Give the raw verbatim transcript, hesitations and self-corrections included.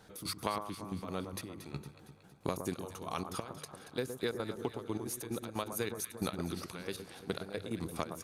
zu sprachlichen Banalitäten. Was den Autor antreibt, lässt er seine Protagonistin einmal selbst in einem Gespräch mit einer ebenfalls